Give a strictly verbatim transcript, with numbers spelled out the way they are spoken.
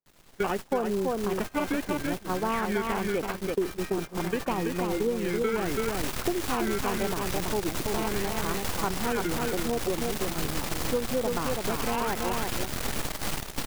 หลายคนอาจจะคาดไม่ถึงนะคะว่ามีการเด็กเด็กมีการทำวิจัยในเรื่องนี้ด้วยซึ่งพอมีการระบาดของโควิด สิบเก้า นะคะทำให้หลายประเทศรวมทั้งไทยช่วงที่ระบาดแรกๆ